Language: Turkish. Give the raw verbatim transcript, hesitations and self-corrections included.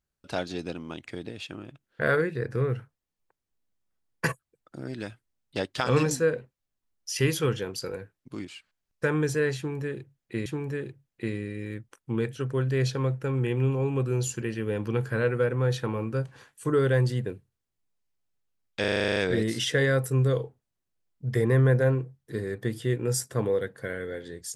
tercih ederim ben köyde yaşamayı. Ha, öyle doğru. Öyle. Ya Ama kendin mesela şeyi soracağım sana. buyur. Sen mesela şimdi e, şimdi e, metropolde yaşamaktan memnun olmadığın sürece ve yani buna karar verme aşamanda full öğrenciydin. E, Evet. iş hayatında denemeden e, peki nasıl tam olarak karar vereceksin?